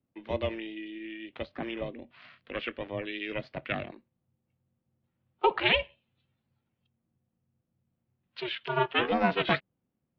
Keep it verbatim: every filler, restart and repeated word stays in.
wodą i kostkami lodu, które się powoli roztapiają. Okej. Okay. Coś to wygląda, że tak